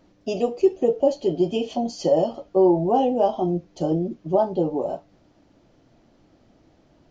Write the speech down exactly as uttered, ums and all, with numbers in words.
Il occupe le poste de défenseur aux Wolverhampton Wanderers.